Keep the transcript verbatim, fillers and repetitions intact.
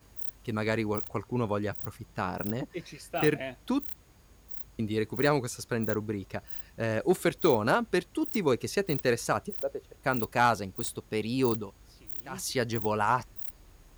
che magari qualcuno voglia approfittarne. E ci sta, per eh. tutti. Quindi recuperiamo questa splendida rubrica. Eh, offertona per tutti voi che siete interessati e state cercando casa in questo periodo, sì. tassi agevolati,